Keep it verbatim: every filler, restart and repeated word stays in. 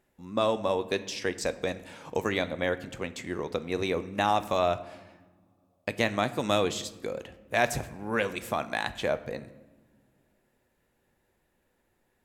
Momo, a good straight set win over young American twenty-two-year-old Emilio Nava. Again, Michael Mmoh is just good. That's a really fun matchup. And